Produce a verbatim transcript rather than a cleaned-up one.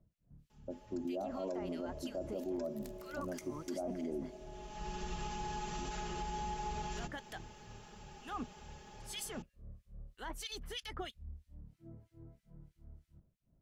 Studia, ale Univerzita Bologna. Sono tutti miei. 分かった。よん、シシュン、わしについてこい。